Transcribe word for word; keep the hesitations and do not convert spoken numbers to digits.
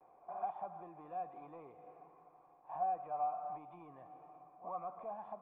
أحب البلاد إليه، هاجر بدينه، ومكة أحب